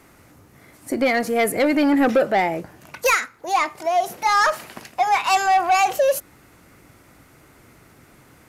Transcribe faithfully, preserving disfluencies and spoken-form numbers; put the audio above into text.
Sit down. She has everything in her book bag. Yeah, we have play stuff, and we're, and we're ready to